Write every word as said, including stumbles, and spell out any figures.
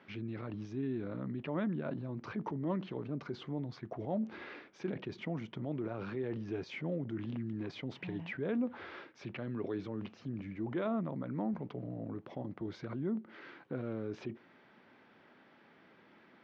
généralisé, euh, mais quand même, il y a, il y a un trait commun qui revient très souvent dans ces courants, c'est la question justement de la réalisation ou de l'illumination spirituelle. C'est quand même l'horizon ultime du yoga, normalement, quand on, on le prend un peu au sérieux. Euh, c'est